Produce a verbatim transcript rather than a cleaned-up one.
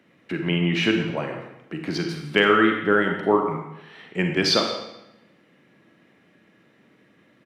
should mean you shouldn't play him, because it's very, very important in this